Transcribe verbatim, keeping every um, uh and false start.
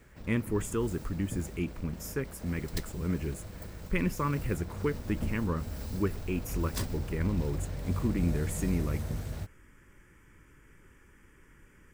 and for stills it produces eight point six megapixel images. Panasonic has equipped the camera with eight selectable gamma modes, including their Cine-like